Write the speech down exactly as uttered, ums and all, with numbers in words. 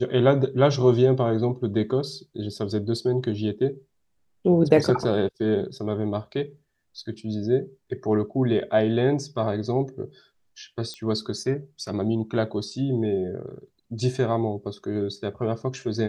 Et là, d- là, je reviens par exemple d'Écosse. Et ça faisait deux semaines que j'y étais. Oh, C'est pour ça que ça d'accord. avait fait, ça m'avait marqué ce que tu disais. Et pour le coup, les Highlands, par exemple, je sais pas si tu vois ce que c'est. Ça m'a mis une claque aussi, mais euh, différemment parce que c'est la première fois que je faisais